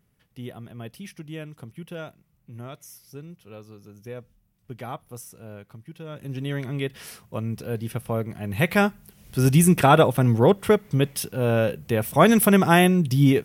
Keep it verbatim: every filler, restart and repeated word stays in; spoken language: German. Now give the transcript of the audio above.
die am M I T studieren, Computer-Nerds sind oder so sehr begabt, was äh, Computer-Engineering angeht. Und äh, die verfolgen einen Hacker. Also die sind gerade auf einem Roadtrip mit äh, der Freundin von dem einen, die